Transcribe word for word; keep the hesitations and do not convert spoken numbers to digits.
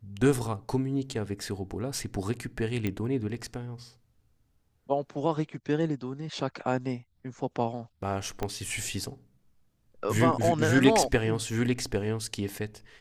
devra communiquer avec ces robots-là, c'est pour récupérer les données de l'expérience. Bah, on pourra récupérer les données chaque année, une fois par an. Bah, je pense que c'est suffisant. Euh, Vu, ben, vu, vu honnêtement, l'expérience, vu l'expérience qui est faite